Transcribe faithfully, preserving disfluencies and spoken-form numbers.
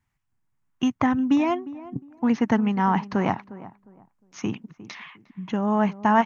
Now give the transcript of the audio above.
Y también hubiese terminado de estudiar. Sí, yo estaba